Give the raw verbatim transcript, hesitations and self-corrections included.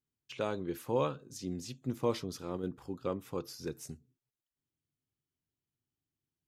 Schlagen wir vor, sie im Siebten Forschungsrahmenprogramm fortzusetzen.